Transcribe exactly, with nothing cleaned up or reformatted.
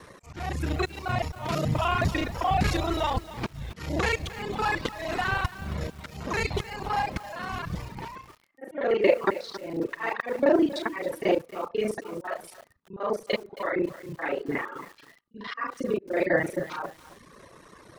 Really good question. I, I really try to stay focused on what's most important right now. You have to be rigorous about